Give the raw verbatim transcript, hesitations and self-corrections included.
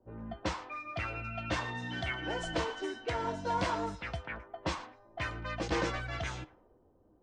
Let's go together.